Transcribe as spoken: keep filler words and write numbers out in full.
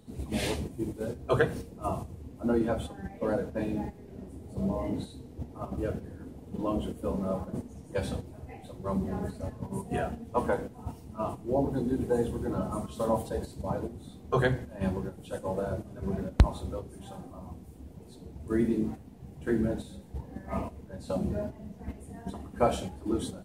Okay. Um, I know you have some thoracic pain, some lungs. Um, you have your lungs are filling up, and you have some some rumbling and stuff. Yeah. Okay. Uh, what we're going to do today is we're going to um, start off taking some vitals. Okay. And we're going to check all that, and then we're going to also go through some, um, some breathing treatments um, and some some percussion to loosen that.